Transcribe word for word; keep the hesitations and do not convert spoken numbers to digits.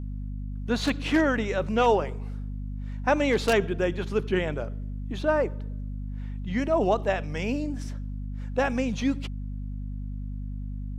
The security of knowing. How many are saved today? Just lift your hand up. You're saved. Do you know what that means? That means you can't